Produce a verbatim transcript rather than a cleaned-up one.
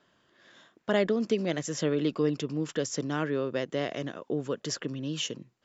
But I don't think we're necessarily going to move to a scenario where there an overt discrimination.